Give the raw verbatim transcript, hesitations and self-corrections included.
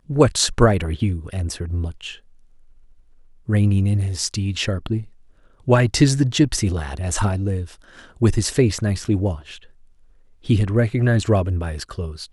"What sprite are you?" answered Much, reining in his steed sharply. "Why, 'tis the gypsy lad, as I live, with his face nicely washed." He had recognized Robin by his clothes,